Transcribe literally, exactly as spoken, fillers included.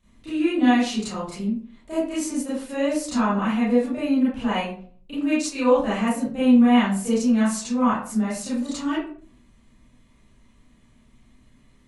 Do you know, she told him, that this is the first time I have ever been in a play in which the author hasn't been round setting us to rights most of the time?